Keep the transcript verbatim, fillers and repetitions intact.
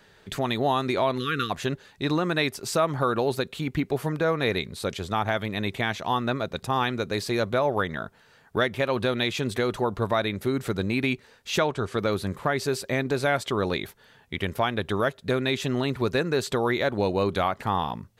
twenty-one, the online option eliminates some hurdles that keep people from donating, such as not having any cash on them at the time that they see a bell ringer. Red Kettle donations go toward providing food for the needy, shelter for those in crisis, and disaster relief. You can find a direct donation link within this story at W O W O dot com.